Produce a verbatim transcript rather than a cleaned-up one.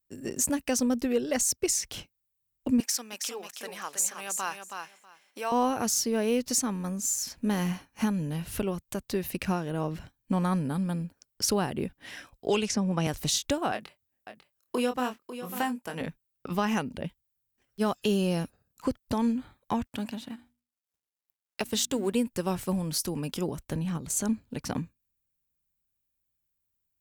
snacka som att du är lesbisk. Och liksom med gråten i halsen. Och jag bara, jag bara ja, alltså jag är ju tillsammans med henne. Förlåt att du fick höra det av någon annan, men så är det ju. Och liksom hon var helt förstörd. Och jag bara, och jag bara vänta nu, vad händer? Jag är sjutton, arton kanske. Jag förstod inte varför hon stod med gråten i halsen, liksom.